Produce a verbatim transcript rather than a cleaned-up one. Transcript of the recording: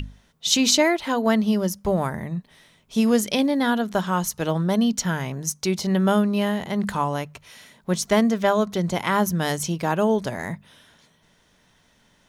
She shared how when he was born, he was in and out of the hospital many times due to pneumonia and colic, which then developed into asthma as he got older.